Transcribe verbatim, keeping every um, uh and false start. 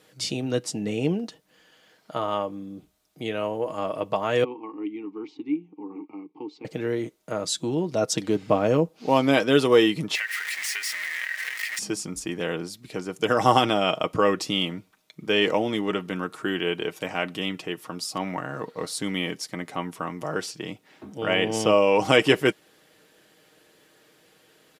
team that's named, um, you know, uh, a bio or a university or a post-secondary uh, school, that's a good bio. Well, and there, there's a way you can check for consistency there. Consistency there is because if they're on a, a pro team, they only would have been recruited if they had game tape from somewhere, assuming it's going to come from varsity, right? Mm. So, like, if it